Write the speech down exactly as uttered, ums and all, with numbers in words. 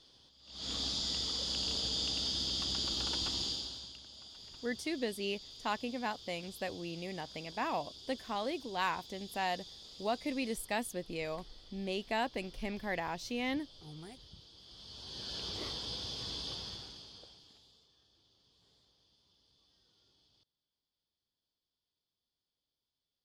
We're too busy talking about things that we knew nothing about. The colleague laughed and said, "What could we discuss with you? Makeup and Kim Kardashian?" Oh my.